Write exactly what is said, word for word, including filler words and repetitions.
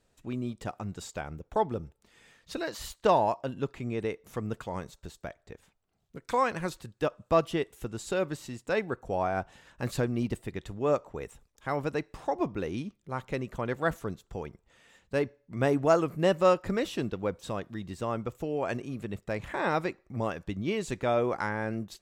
we need to understand the problem. So let's start at looking at it from the client's perspective. The client has to d- budget for the services they require and so need a figure to work with. However, they probably lack any kind of reference point. They may well have never commissioned a website redesign before, and even if they have, it might have been years ago and